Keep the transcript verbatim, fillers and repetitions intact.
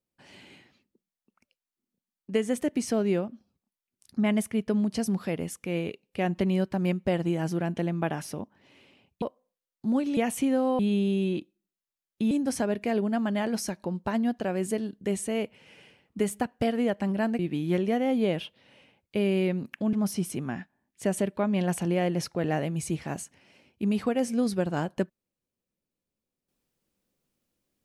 Desde este episodio me han escrito muchas mujeres que, que han tenido también pérdidas durante el embarazo. Muy ha sido y, y lindo saber que de alguna manera los acompaño a través del, de, ese, de esta pérdida tan grande que viví. Y el día de ayer, eh, una hermosísima se acercó a mí en la salida de la escuela de mis hijas y me dijo, eres Luz, ¿verdad? Te